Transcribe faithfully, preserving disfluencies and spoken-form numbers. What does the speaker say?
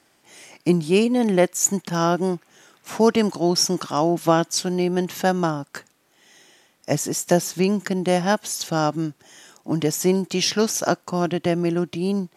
in jenen letzten Tagen vor dem großen Grau wahrzunehmen vermag. Es ist das Winken der Herbstfarben und es sind die Schlussakkorde der Melodien,